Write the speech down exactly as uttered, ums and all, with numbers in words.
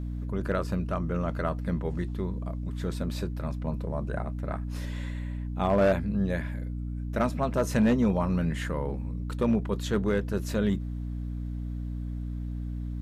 Kolikrát jsem tam byl na krátkém pobytu a učil jsem se transplantovat játra. Ale transplantace není one-man show. K tomu potřebujete celý